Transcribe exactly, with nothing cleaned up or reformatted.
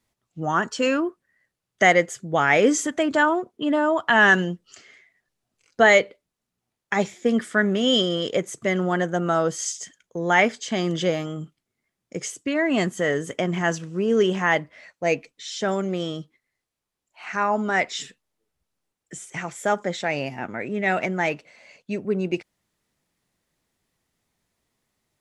want to, that it's wise that they don't, you know? Um, but I think for me, it's been one of the most life-changing experiences and has really had like shown me how much, how selfish I am, or, you know, and like you, when you become